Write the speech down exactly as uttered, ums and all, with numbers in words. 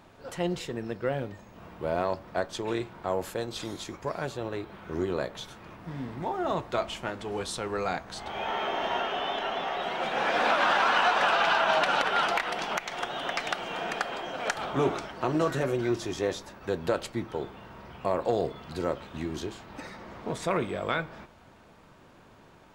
tension in the ground. Well, actually, our fans seem surprisingly relaxed. Hmm, why are Dutch fans always so relaxed? Look, I'm not having you suggest that Dutch people are all drug users. Well, sorry, Johan.